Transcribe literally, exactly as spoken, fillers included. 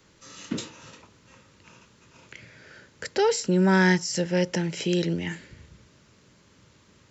кто снимается в этом фильме